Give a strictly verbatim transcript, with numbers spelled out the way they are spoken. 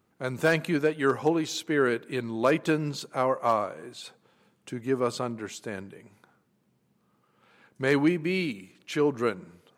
And thank you that your Holy Spirit enlightens our eyes to give us understanding. May we be children